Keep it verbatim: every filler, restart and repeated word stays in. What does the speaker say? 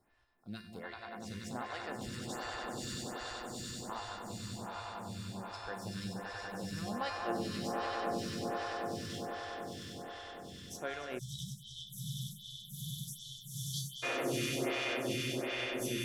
I'm not very good. So it's not like a I'm like totally